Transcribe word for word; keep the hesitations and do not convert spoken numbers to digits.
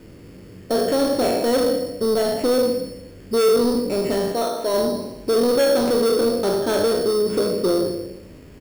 Across sectors, industries, buildings and transport form the major contributors of carbon emission fuels.